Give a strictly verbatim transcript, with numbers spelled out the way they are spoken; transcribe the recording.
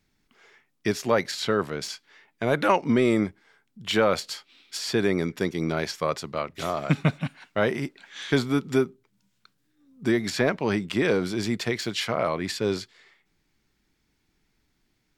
It's like service. And I don't mean just sitting and thinking nice thoughts about God, right? Because the, the the example he gives is he takes a child. He says,